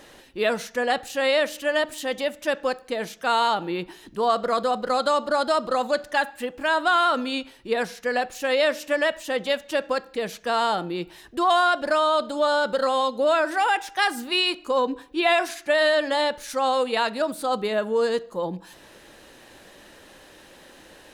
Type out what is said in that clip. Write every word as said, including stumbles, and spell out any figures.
Jeszcze lepsze, jeszcze lepsze dziewczę pod kieszkami. Dobro, dobro, dobro, dobro, wódka z przyprawami. Jeszcze lepsze, jeszcze lepsze dziewczę pod kieszkami. Dobro, dobro, gorzoczka z wiką. Jeszcze lepszą, jak ją sobie łyką.